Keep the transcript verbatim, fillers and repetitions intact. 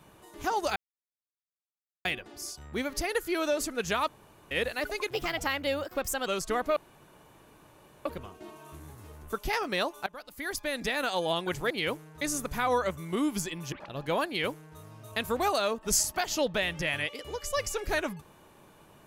Held items. We've obtained a few of those from the job, and I think it'd be kind of time to equip some of those to our po Pokemon. For Chamomile, I brought the Fierce Bandana along, which ring you raises the power of moves in general. That'll go on you. And for Willow, the Special Bandana. It looks like some kind of